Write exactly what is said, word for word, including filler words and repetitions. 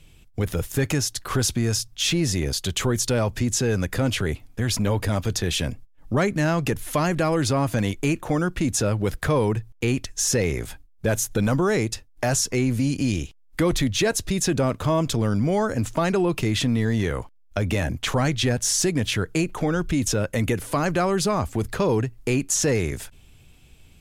With the thickest, crispiest, cheesiest Detroit-style pizza in the country, there's no competition. Right now, get five dollars off any eight-corner pizza with code eight save. That's the number eight, S A V E. Go to jets pizza dot com to learn more and find a location near you. Again, try Jet's signature eight-corner pizza and get five dollars off with code eight save.